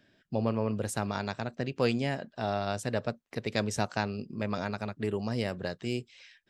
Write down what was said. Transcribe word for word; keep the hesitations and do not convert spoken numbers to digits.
momen-momen bersama anak-anak tadi poinnya uh, saya dapat ketika misalkan memang anak-anak di rumah ya berarti